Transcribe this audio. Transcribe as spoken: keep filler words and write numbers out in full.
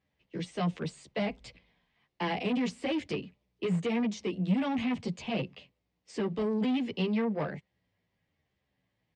your self-respect, uh, and your safety is damage that you don't have to take. So believe in your worth.